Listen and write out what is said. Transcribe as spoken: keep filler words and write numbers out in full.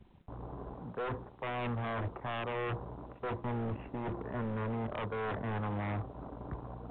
This farm had cattle, chickens, sheep, and many other animals.